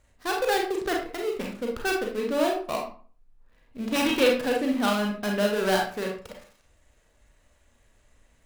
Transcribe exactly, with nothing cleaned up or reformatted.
How could I suspect anything so perfectly delightful? And Katy gave Cousin Helen another rapturous kiss.